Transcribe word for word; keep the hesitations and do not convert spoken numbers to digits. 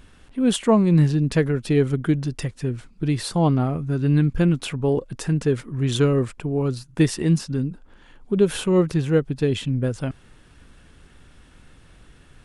He was strong in his integrity of a good detective, but he saw now that an impenetrable, attentive reserve towards this incident would have served his reputation better.